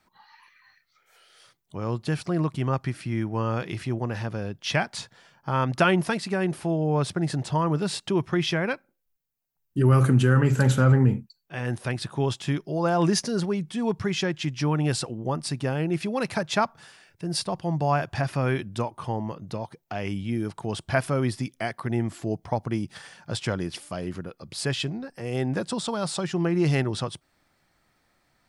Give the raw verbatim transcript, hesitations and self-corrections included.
Well, definitely look him up if you uh, if you want to have a chat. Um, Dane, thanks again for spending some time with us. Do appreciate it. You're welcome, Jeremy. Thanks for having me. And thanks, of course, to all our listeners. We do appreciate you joining us once again. If you want to catch up, then stop on by at pafo dot com dot a u. Of course, PAFO is the acronym for Property Australia's favourite obsession, and that's also our social media handle. So it's